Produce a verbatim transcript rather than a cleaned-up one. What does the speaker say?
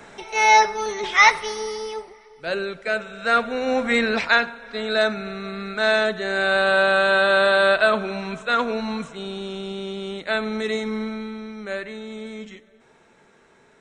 كتاب حفيظ بل كذبوا بالحق لما جاءهم فهم في أمر مريج